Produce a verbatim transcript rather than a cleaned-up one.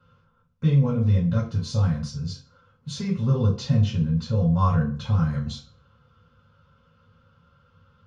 being one of the inductive sciences, received little attention until modern times.